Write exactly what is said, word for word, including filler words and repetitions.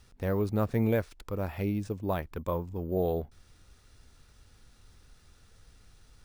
There was nothing left but a haze of light above the wall.